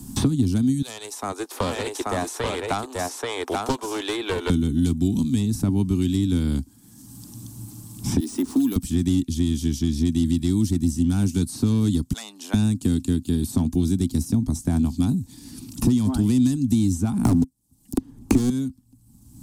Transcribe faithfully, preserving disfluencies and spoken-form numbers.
Ça, il n'y a jamais eu d'un incendie de forêt ouais, qui était assez forêt, intense, qui était assez intense pour pas brûler le, le, le, le bois, mais ça va brûler le... C'est, c'est fou, là. Puis j'ai des, j'ai, j'ai, j'ai des vidéos, j'ai des images de ça. Il y a plein de gens qui, qui, qui se sont posés des questions parce que c'était anormal. Tu sais, ils ont ouais. trouvé même des arbres que